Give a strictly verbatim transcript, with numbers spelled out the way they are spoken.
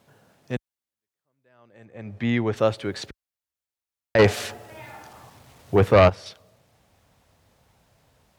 and come down and, and be with us, to experience life with us.